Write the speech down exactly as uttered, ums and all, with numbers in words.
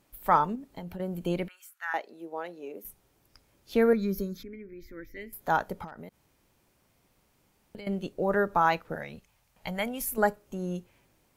from and put in the database that you want to use. Here we're using human resources dot department. Put in the order by query, and then you select the